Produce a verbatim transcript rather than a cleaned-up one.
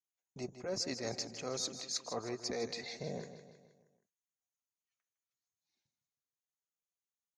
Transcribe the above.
The president just discredited him.